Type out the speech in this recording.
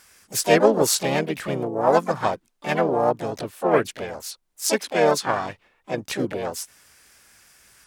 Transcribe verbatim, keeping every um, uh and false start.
The stable will stand between the wall of the hut and a wall built of forage bales, six bales high and two bales